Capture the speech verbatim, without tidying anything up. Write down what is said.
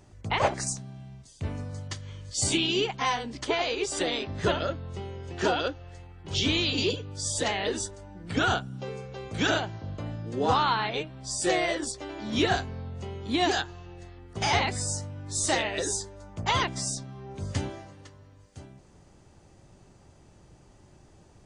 X. C and K say K, K. G says G, G. Y says Y, Y. X says X.